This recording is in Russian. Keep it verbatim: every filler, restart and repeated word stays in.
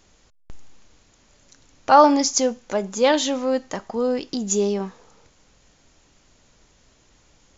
полностью поддерживаю такую идею